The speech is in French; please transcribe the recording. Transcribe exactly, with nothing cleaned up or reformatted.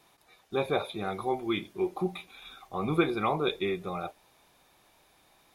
L'affaire fit un grand bruit aux Cook, en Nouvelle-Zélande et dans la